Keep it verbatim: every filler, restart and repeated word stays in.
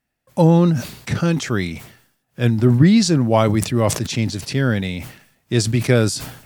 own country. And the reason why we threw off the chains of tyranny is because